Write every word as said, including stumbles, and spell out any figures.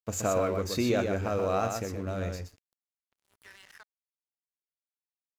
pasado algo así? ¿Has viajado a Asia alguna vez?